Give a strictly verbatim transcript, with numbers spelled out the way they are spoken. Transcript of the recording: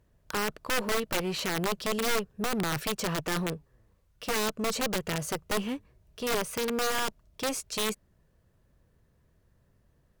आपको हुई परेशानी के लिए मैं माफ़ी चाहता हूँ। क्या आप मुझे बता सकते हैं कि असल में आप किस चीज़